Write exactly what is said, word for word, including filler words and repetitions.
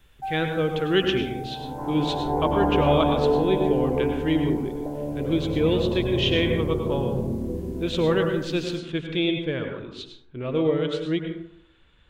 Acanthopterygians, whose upper jaw is fully formed and free-moving, and whose gills take the shape of a cone. This order consists of fifteen families. In other words, three